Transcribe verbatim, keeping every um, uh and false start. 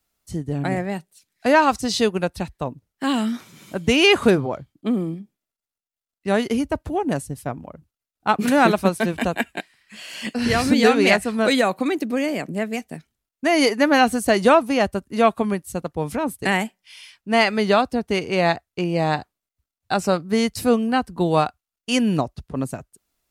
tidigare. Ja, jag vet. Jag har haft det tjugohundratretton. Ja. Det är sju år. Mm. Jag hittar på när jag säger fem år. Ja, men nu har jag i alla fall slutat. Ja, men jag vet. Som... Och jag kommer inte börja igen, jag vet det. Nej, nej men alltså så här, jag vet att jag kommer inte sätta på en fransk. Nej. Nej, men jag tror att det är, är... Alltså, vi är tvungna att gå inåt på något sätt.